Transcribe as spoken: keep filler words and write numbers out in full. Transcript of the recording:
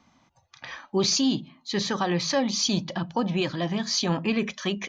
Aussi, ce sera le seul site à produire la version électrique